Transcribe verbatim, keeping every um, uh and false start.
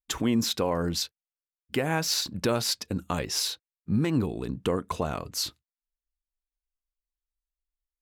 tween stars, gas, dust, and ice mingle in dark clouds.